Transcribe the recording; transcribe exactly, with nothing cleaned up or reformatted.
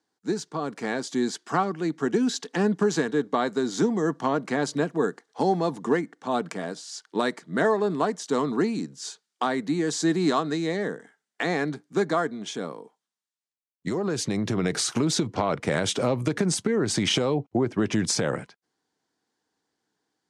This podcast is proudly produced and presented by the Zoomer Podcast Network, home of great podcasts like Marilyn Lightstone Reads, Idea City on the Air, and The Garden Show. You're listening to an exclusive podcast of The Conspiracy Show with Richard Syrett.